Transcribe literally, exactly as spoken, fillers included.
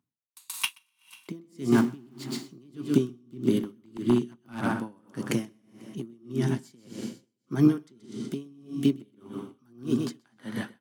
Latin ceng abic ng'ico piny bedo digri apar aboro keken i wi mia acel ma nyo telo piny bedo mang'ich adada.